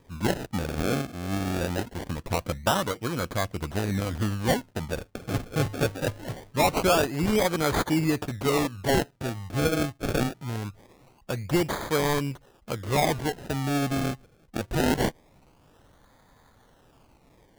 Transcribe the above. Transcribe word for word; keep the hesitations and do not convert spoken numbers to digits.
This man, we're not just going to talk about it, we're going to talk with the very man who wrote the book. That's right, we have in our studio today Doctor Gary Pittman, a good friend, a graduate from Moody, a poet.